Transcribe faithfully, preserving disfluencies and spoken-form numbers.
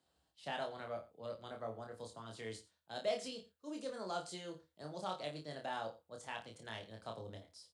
Shout out one of our one of our wonderful sponsors, uh, Begsy, who we giving the love to, and we'll talk everything about what's happening tonight in a couple of minutes.